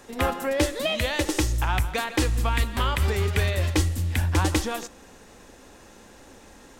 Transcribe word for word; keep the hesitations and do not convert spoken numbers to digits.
Yes, I've got to find my baby. I just